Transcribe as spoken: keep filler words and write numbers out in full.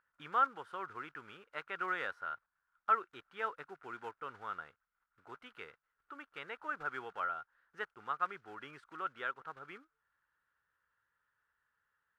ইমান বছৰ ধৰি তুমি একেদৰেই আছা আৰু এতিয়াও একো পৰিৱৰ্তন হোৱা নাই। গতিকে তুমি কেনেকৈ ভাবিব পাৰা যে তোমাক আমি বৰ্ডিং স্কুলত দিয়াৰ কথা ভাবিম?